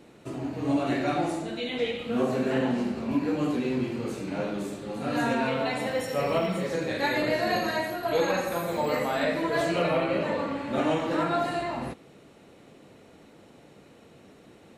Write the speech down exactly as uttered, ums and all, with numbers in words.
Pues no manejamos. No tiene vehículos. No tenemos, nunca hemos tenido vehículos asignados. La camioneta del maestro. Yo tengo que mover maestro. No, no, no tenemos.